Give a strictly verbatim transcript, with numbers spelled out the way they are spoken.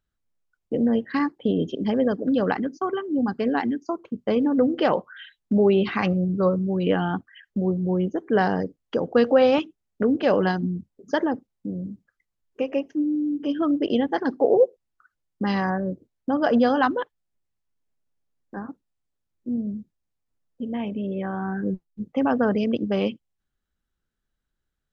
Những nơi khác thì chị thấy bây giờ cũng nhiều loại nước sốt lắm, nhưng mà cái loại nước sốt thịt đấy nó đúng kiểu mùi hành, rồi mùi ờ, mùi mùi rất là kiểu quê quê ấy, đúng kiểu là rất là ừ, cái cái cái hương vị nó rất là cũ, mà nó gợi nhớ lắm á. Đó. Ừ. Thế này thì ờ, thế bao giờ thì em định về?